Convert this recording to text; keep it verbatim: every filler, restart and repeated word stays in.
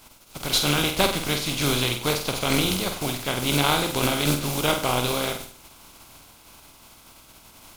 La personalità più prestigiosa di questa famiglia fu il cardinale Bonaventura Badoer.